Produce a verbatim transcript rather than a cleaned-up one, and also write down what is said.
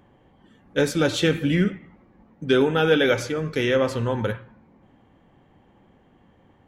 Es la chef-lieu de una delegación que lleva su nombre.